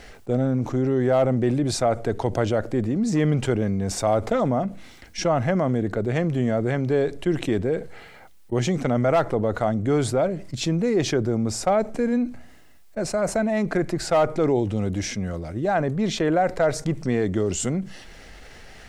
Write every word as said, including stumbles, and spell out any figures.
dananın kuyruğu yarın belli bir saatte kopacak dediğimiz yemin töreninin saati, ama şu an hem Amerika'da hem dünyada hem de Türkiye'de Washington'a merakla bakan gözler içinde yaşadığımız saatlerin esasen en kritik saatler olduğunu düşünüyorlar. Yani bir şeyler ters gitmeye görsün.